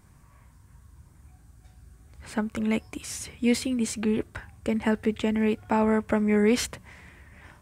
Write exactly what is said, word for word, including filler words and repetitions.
Something like this. Using this grip can help you generate power from your wrist